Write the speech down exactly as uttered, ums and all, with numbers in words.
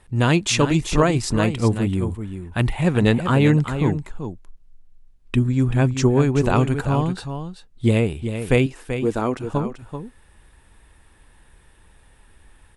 Night shall be thrice night over you, and heaven an iron cope. Do you have joy without a cause? Yea, faith without hope?